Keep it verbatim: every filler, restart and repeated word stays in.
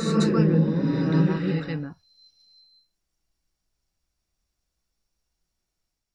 Soit le monde de Marie Prémat.